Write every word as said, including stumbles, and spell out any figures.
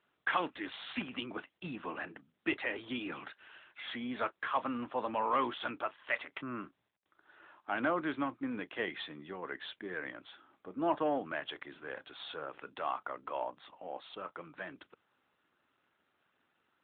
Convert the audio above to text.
counties seething with evil and bitter yield. She's a coven for the morose and pathetic. Hmm. I know it has not been the case in your experience, but not all magic is there to serve the darker gods or circumvent them.